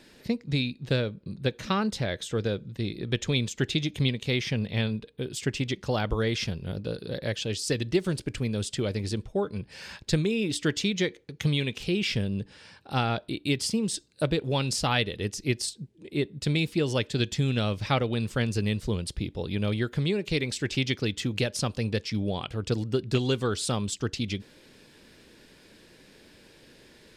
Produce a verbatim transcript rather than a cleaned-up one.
I think the the the context or the the between strategic communication and uh, strategic collaboration, uh, the actually I should say the difference between those two I think is important. To me, strategic communication uh, it, it seems a bit one-sided. It's it's it to me feels like to the tune of How to Win Friends and Influence People. You know, you're communicating strategically to get something that you want or to l- deliver some strategic